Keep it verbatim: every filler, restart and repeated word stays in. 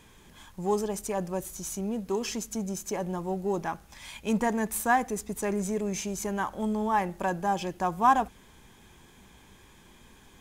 в возрасте от двадцати семи до шестидесяти одного года. Интернет-сайты, специализирующиеся на онлайн-продаже товаров,